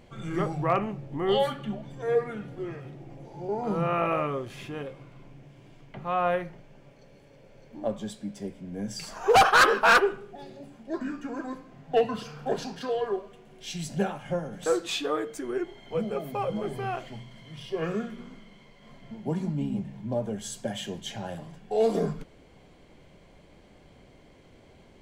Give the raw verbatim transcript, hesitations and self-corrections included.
Run, move. I'll do anything. Oh shit. Hi. I'll just be taking this. What are you doing with Mother's special child? She's not hers. Don't show it to him. What the fuck was that? You say? What do you mean, Mother's special child? Mother.